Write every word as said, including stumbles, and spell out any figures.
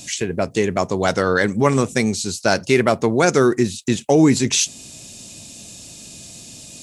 interested about data about the weather. And one of the things is that data about the weather is, is always extremely